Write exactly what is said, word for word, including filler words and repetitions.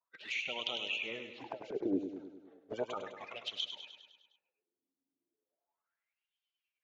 Jakieś załatanie się i kilka przekleństw. Rzeczonek po francusku.